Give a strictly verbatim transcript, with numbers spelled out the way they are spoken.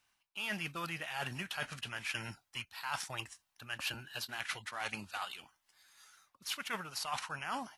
and the ability to add a new type of dimension, the path length dimension, as an actual driving value. Let's switch over to the software now